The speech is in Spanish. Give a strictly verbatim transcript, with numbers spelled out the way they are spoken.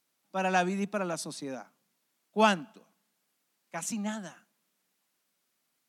para la vida y para la sociedad. ¿Cuánto? Casi nada.